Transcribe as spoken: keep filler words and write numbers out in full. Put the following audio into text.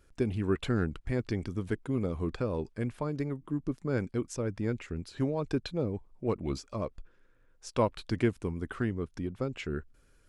Then he returned, panting, to the Vicuna Hotel and finding a group of men outside the entrance who wanted to know what was up. Stopped to give them the cream of the adventure.